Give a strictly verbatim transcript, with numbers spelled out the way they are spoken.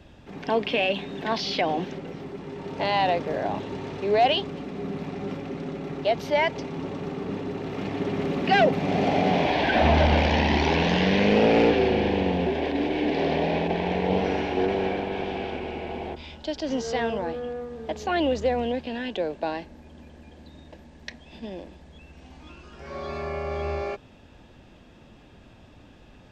Okay, I'll show him. Atta girl. You ready? Get set. Go! Just doesn't sound right. That sign was there when Rick and I drove by. Hmm.